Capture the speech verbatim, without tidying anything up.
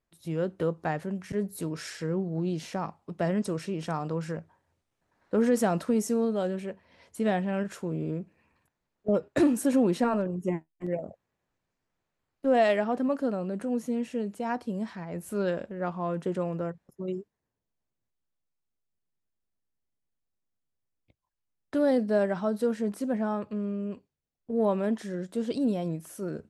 觉得百分之九十五以上，百分之九十以上都是都是想退休的，就是基本上是处于呃四十五以上的中间人。对，然后他们可能的重心是家庭、孩子，然后这种的，所以对的，然后就是基本上，嗯，我们只就是一年一次